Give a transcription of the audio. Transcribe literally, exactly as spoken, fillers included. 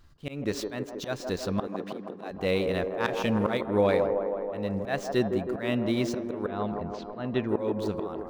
king dispensed justice among the people that day in a fashion right royal, and invested the grandees of the realm in splendid robes of honor.